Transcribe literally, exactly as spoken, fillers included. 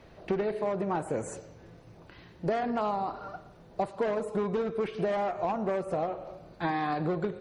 today for the masses. Then uh, of course Google pushed their own browser, uh, Google